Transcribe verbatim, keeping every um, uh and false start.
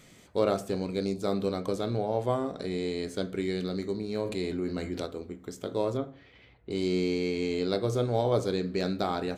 Ora stiamo organizzando una cosa nuova, e sempre io e l'amico mio, che lui mi ha aiutato con questa cosa. E la cosa nuova sarebbe andare a